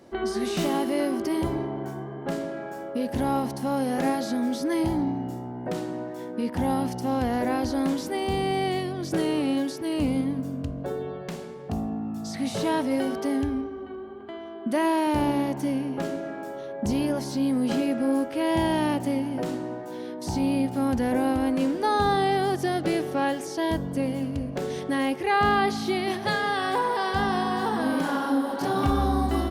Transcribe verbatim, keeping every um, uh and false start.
Згущавів дим, і кров твоя разом з ним, і кров твоя разом з ним, з ним, з ним. Згущавів дим, де ти діла всі мої букети, всі подаровані мною тобі фальсети найкращі.